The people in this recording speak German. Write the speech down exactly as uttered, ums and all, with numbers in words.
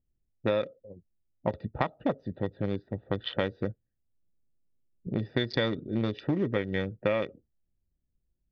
Da, auch die Parkplatzsituation ist doch voll scheiße. Ich sehe es ja in der Schule bei mir. Da